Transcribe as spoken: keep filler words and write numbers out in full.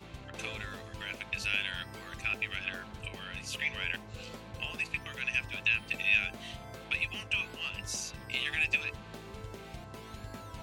or coder or graphic designer or a copywriter or a screenwriter. All these people are going to have to adapt to A I, but you won't do it once. You're going to do it